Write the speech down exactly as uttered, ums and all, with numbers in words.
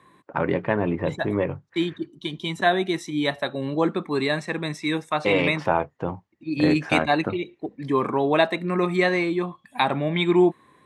Habría que analizar Esa- primero. Sí, qui- quién, quién sabe que si hasta con un golpe podrían ser vencidos fácilmente. Exacto, Y, y qué tal exacto. que yo robo la tecnología de ellos, armo mi grupo